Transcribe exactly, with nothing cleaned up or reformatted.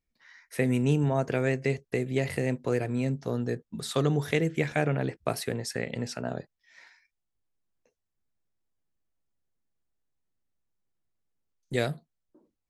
feminismo a través de este viaje de empoderamiento donde solo mujeres viajaron al espacio en ese, en esa nave. ¿Ya?